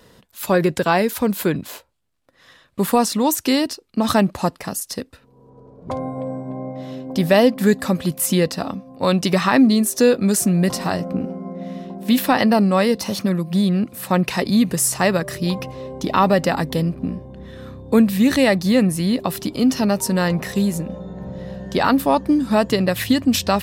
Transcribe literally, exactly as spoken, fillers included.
Folge drei von fünf. Bevor es losgeht, noch ein Podcast-Tipp. Die Welt wird komplizierter und die Geheimdienste müssen mithalten. Wie verändern neue Technologien, von K I bis Cyberkrieg, die Arbeit der Agenten? Und wie reagieren sie auf die internationalen Krisen? Die Antworten hört ihr in der vierten Staffel